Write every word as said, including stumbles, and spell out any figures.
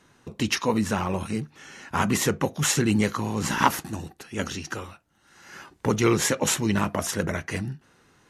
tyčkovy zálohy a aby se pokusili někoho zhaftnout, jak říkal. Podělil se o svůj nápad s Lebrakem